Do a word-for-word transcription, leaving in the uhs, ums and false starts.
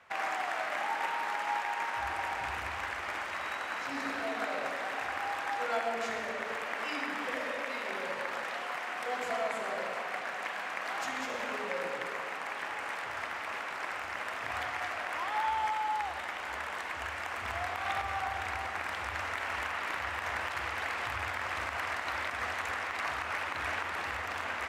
Una voce incredibile, non sarà solo Ciccio Bruno.